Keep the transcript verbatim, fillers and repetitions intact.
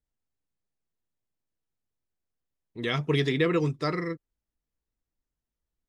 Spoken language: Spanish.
Ya, porque te quería preguntar,